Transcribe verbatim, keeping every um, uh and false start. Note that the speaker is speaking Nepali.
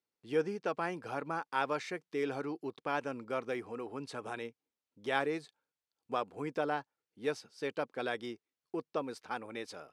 यदि तपाईँ घरमा आवश्यक तेलहरू उत्पादन गर्दै हुनुहुन्छ भने ग्यारेज वा भुइँतला यस सेटअपका लागि उत्तम स्थान हुनेछ।